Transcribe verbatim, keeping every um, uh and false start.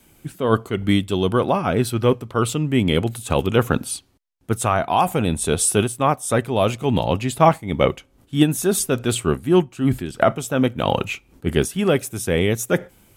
There could be deliberate lies without the person being able to tell the difference. But Tsai often insists that it's not psychological knowledge he's talking about. He insists that this revealed truth is epistemic knowledge, because he likes to say it's the